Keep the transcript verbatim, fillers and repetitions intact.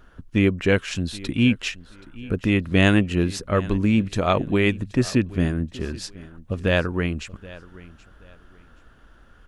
the objections to each, but the advantages are believed to outweigh the disadvantages of that arrangement.